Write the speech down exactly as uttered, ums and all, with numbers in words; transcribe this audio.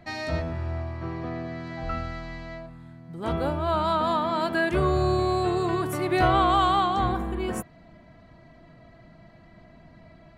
Благодарю Тебя, Христос.